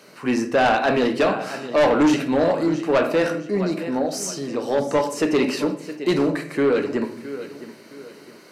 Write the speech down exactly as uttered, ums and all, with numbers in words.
pour les États américains. Or, logiquement, il pourra le faire uniquement s'il remporte cette élection et donc que les démocrates